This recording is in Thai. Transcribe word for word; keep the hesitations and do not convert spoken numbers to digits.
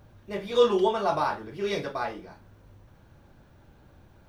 เนี่ยพี่ก็รู้ว่ามันระบาดอยู่แล้วพี่ก็ยังจะไปอีกอะ